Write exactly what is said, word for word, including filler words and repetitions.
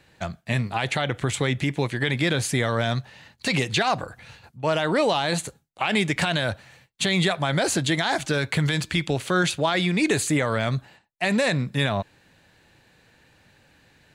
And I try to persuade people, if you're going to get a C R M, to get Jobber. But I realized I need to kind of change up my messaging. I have to convince people first why you need a C R M. And then, you know,